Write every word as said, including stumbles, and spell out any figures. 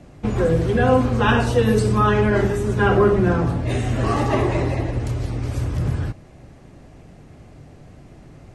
You know, last shit is minor, this is not working out.